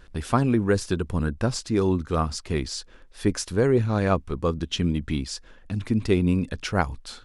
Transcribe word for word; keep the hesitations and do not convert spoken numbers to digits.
They finally rested upon a dusty old glass case, fixed very high up above the chimney-piece, and containing a trout.